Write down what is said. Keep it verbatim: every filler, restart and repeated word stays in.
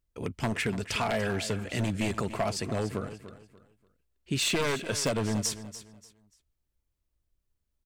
It would puncture the tires of any vehicle crossing over it. He shared a set of ins-